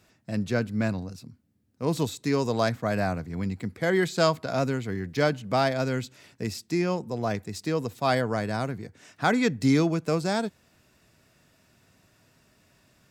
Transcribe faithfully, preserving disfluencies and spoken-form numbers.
and judgmentalism. Those will steal the life right out of you. When you compare yourself to others or you're judged by others, they steal the life. They steal the fire right out of you. How do you deal with those attitudes?